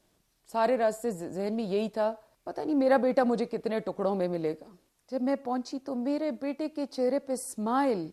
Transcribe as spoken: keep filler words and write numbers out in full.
सारे रास्ते ज़हन में यही था, पता नहीं मेरा बेटा मुझे कितने टुकड़ों में मिलेगा। जब मैं पहुंची तो मेरे बेटे के चेहरे पे स्माइल